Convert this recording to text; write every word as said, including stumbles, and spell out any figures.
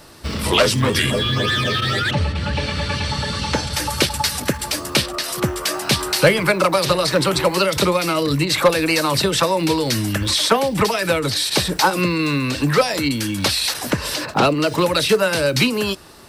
Flash Meeting. Seguim fent repàs de les cançons que podràs trobar en el Disco Alegria en el seu segon volum. Soul Providers amb Rise, amb la col·laboració de Vini